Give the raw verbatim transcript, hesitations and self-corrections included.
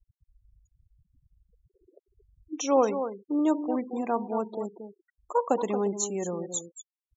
джой у меня пульт не работает как отремонтировать